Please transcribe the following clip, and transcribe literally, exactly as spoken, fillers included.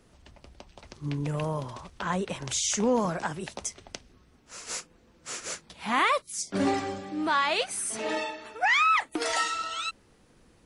No, I am sure of it. Cats? Mice? Rats!